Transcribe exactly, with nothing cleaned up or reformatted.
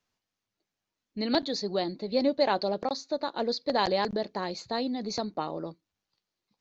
Nel maggio seguente viene operato alla prostata all'Ospedale Albert Einstein di San Paolo.